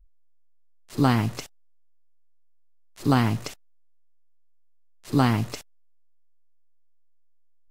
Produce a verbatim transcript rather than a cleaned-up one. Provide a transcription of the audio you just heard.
lagged, lagged, lagged.